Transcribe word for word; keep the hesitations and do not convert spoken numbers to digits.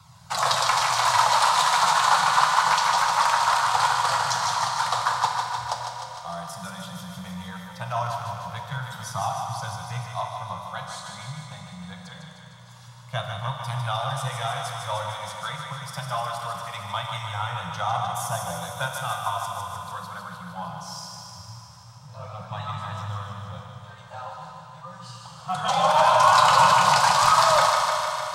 Alright, some donations that came in here. ten dollars from Victor Massat, who says a big up from a French stream. Thank you, Victor. Captain Hope, ten dollars. Hey guys, what y'all are doing is great. Put these ten dollars towards getting Mike eighty-nine a job at Sega. If that's not possible, put it towards whatever he wants. I don't know if Mike eighty-nine's in the room, but thirty thousand viewers.